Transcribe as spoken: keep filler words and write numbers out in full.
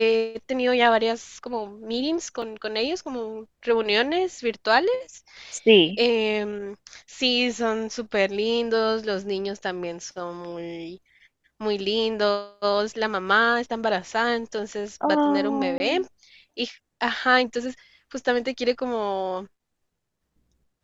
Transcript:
he tenido ya varias como meetings con, con ellos, como reuniones virtuales. Sí, Em, sí, son súper lindos, los niños también son muy, muy lindos, la mamá está embarazada, entonces va a tener un bebé oh, y, ajá, entonces justamente quiere como